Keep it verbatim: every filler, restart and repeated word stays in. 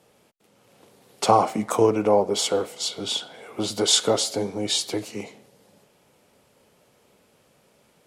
Toffee coated all the surfaces. It was disgustingly sticky.